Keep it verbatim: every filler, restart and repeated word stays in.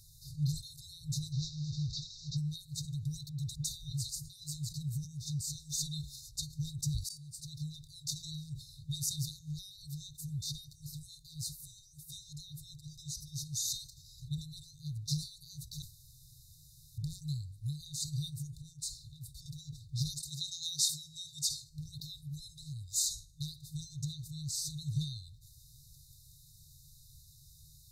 City Hall.